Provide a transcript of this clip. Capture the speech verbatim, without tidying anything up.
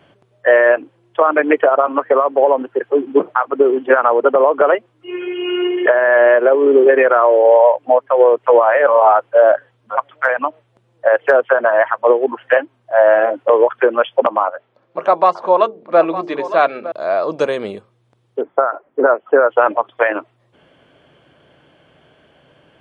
two hundred meter araan markii laba boqol oo mitir xaafada u jiraan wadada loo galay laba wiil yaryar oo mooto wada waaye oo aad qabtayno sidaasana ay xabado ugu dhufteen oo waqti meesha ku dhamaaday marka baaskoolad baa lagu dirisaan u dareemayo sidaas sidaas aan qabtayno